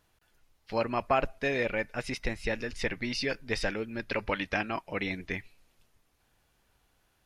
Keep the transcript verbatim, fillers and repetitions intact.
Forma parte de Red Asistencial del Servicio de Salud Metropolitano Oriente.